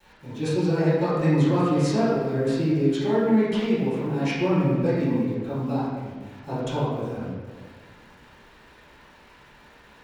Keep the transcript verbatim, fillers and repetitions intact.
And just as I had got things roughly settled, I received the extraordinary cable from Ashburnham begging me to come back and have a talk with them.